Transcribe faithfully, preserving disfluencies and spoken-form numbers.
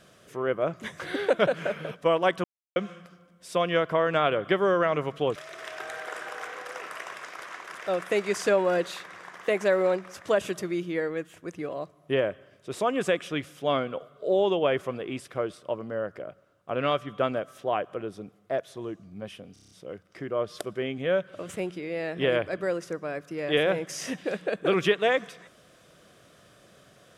forever. But I'd like to welcome Sonia Coronado. Give her a round of applause. Oh, thank you so much. Thanks, everyone. It's a pleasure to be here with, with you all. Yeah. So Sonia's actually flown all the way from the East Coast of America. I don't know if you've done that flight, but it's an absolute mission. So kudos for being here. Oh, thank you. Yeah. Yeah. I, I barely survived. Yeah. yeah. Thanks. A little jet lagged?